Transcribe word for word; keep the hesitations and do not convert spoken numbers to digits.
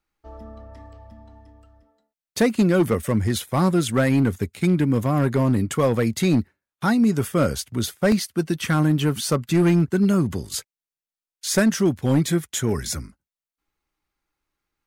Taking over from his father's reign of the Kingdom of Aragon in twelve eighteen, Jaime the First was faced with the challenge of subduing the nobles. Central point of tourism.